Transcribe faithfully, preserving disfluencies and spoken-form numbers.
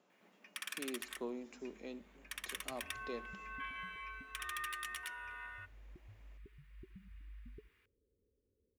is going to end the update.